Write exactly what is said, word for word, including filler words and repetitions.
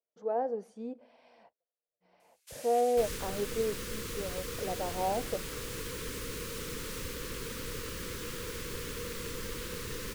Bourgeoise aussi, très arrêtée aussi sur l'apparence.